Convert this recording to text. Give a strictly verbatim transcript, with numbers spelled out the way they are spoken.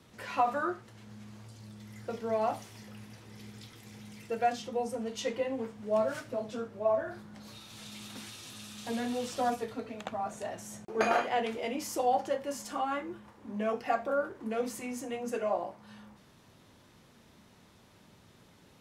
cover the broth, the vegetables and the chicken with water, filtered water, and then we'll start the cooking process. We're not adding any salt at this time, no pepper, no seasonings at all.